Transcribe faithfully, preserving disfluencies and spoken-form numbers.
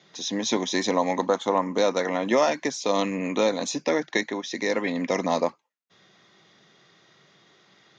siis missuguse iseloomuga peaks olema peategelane Joe, kes on tõeline sitakott, kõike ussi keerav inimtornado.